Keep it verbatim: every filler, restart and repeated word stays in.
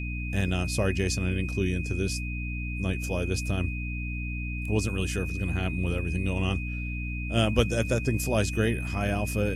And uh, sorry, Jason, I didn't clue you into this Nightfly this time. I wasn't really sure if it was going to happen with everything going on. Uh, but that, that thing flies great, high alpha.